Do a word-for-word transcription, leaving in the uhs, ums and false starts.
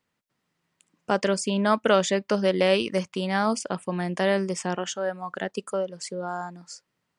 Patrocinó proyectos de ley destinados a fomentar el desarrollo democrático de los ciudadanos.